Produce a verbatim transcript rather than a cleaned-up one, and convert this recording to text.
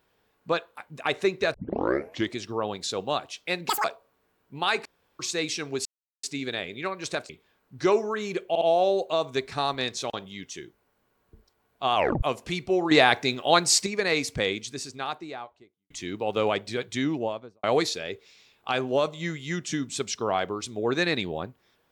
But I think that magic is growing so much. And guess what? My conversation with Stephen A., and you don't just have to go read all of the comments on YouTube uh, of people reacting on Stephen A.'s page. This is not the Outkick YouTube, although I do, do love, as I always say, I love you YouTube subscribers more than anyone.